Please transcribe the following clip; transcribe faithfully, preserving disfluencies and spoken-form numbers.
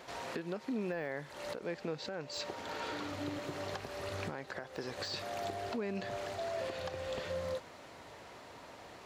There's nothing there. That makes no sense. Minecraft physics. Win.